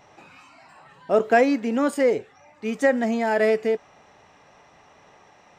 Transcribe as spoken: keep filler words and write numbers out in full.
और कई दिनों से टीचर नहीं आ रहे थे।